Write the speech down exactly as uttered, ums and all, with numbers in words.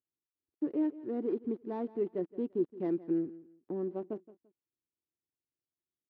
Zuerst werde ich mich gleich durch das Dickicht kämpfen. Und was das